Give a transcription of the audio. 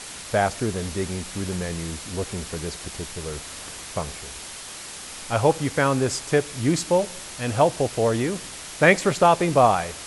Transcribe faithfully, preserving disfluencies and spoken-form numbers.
faster than digging through the menus looking for this particular function. I hope you found this tip useful and helpful for you. Thanks for stopping by.